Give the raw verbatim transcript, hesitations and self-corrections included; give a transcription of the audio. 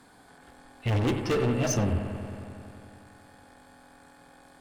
Er lebte in Essen.